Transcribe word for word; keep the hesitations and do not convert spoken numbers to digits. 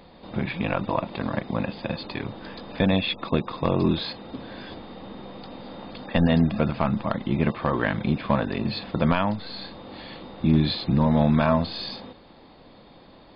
pushing it on the left and right when it says to. Finish, click close, and then for the fun part, you get to program each one of these. For the mouse, use normal mouse